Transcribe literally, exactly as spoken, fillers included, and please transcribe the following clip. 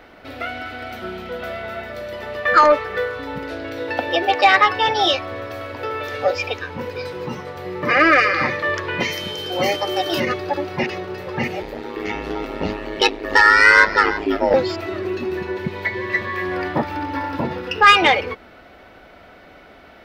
और ये बेचारा क्यों नहीं है? पूछ के हाँ वो तो मेरी ना करो कितना कंफ्यूज। फाइनल